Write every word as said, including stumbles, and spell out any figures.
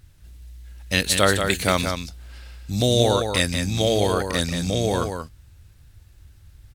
And it started, and it started to become more and more and more and more